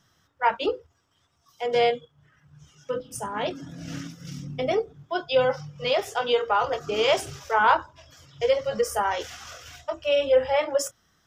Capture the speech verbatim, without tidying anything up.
wrapping, and then put inside, and then put your nails on your palm like this, wrap, and then put the side. Okay, your hand was